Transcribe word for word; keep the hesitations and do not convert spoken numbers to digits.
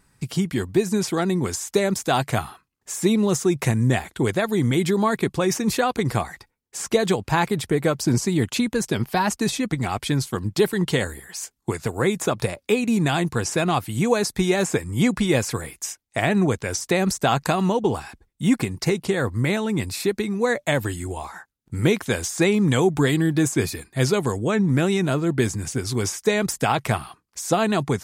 to keep your business running with Stamps dot com. Seamlessly connect with every major marketplace and shopping cart. Schedule package pickups and see your cheapest and fastest shipping options from different carriers, with rates up to eighty-nine percent off U S P S and U P S rates. And with the Stamps dot com mobile app, you can take care of mailing and shipping wherever you are. Make the same no-brainer decision as over one million other businesses with Stamps dot com. Sign up with